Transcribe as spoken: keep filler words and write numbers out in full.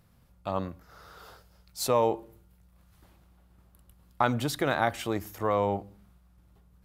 Um, so I'm just going to actually throw